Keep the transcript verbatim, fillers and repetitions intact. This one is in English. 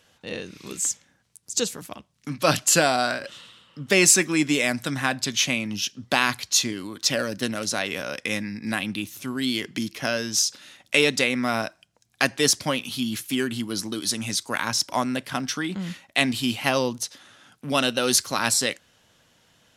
It was it's just for fun. But uh, basically, the anthem had to change back to Terra de Nos Aya in ninety-three because Eyadema, at this point, he feared he was losing his grasp on the country, mm. and he held one of those classic